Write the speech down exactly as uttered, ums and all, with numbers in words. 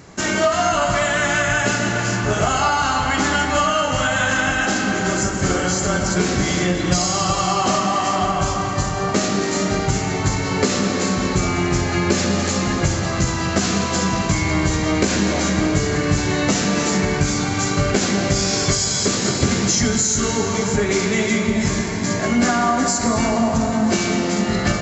Slowly fading, and now it's gone.